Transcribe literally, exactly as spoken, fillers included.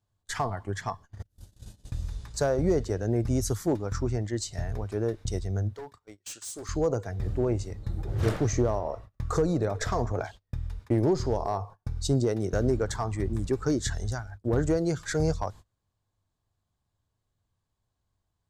唱耳对唱。在月姐的那第一次副歌出现之前，我觉得姐姐们都可以是诉说的感觉多一些，也不需要刻意的要唱出来。比如说啊，欣姐你的那个唱句，你就可以沉下来。我是觉得你声音好。